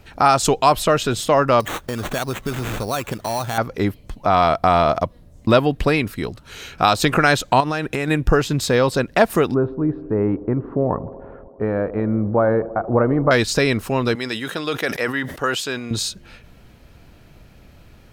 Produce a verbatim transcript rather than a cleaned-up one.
Uh, so upstarts and startups and established businesses alike can all have a, uh, uh, a level playing field. Uh, synchronize online and in-person sales and effortlessly stay informed. Uh, and by, what I mean by stay informed, I mean that you can look at every person's